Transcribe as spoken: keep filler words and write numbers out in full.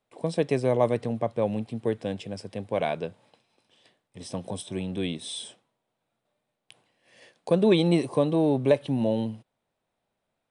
com certeza ela vai ter um papel muito importante nessa temporada. Eles estão construindo isso. Quando o, In- quando o Black Moon